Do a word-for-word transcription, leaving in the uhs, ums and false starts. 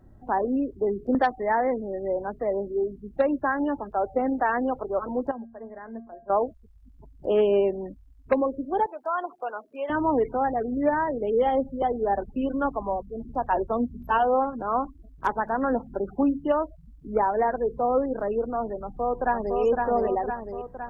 Ahí de distintas edades, desde, no sé, desde dieciséis años hasta ochenta años, porque van muchas mujeres grandes al show. Eh, como si fuera que todas nos conociéramos de toda la vida, y la idea es ir a divertirnos, como quien usa calzón quitado, ¿no? A sacarnos los prejuicios y a hablar de todo y reírnos de nosotras, de, nosotras, de, de, de la vida de otras.